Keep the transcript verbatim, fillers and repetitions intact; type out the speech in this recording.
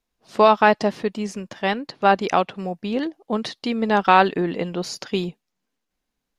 Vorreiter für diesen Trend war die Automobil- und die Mineralölindustrie.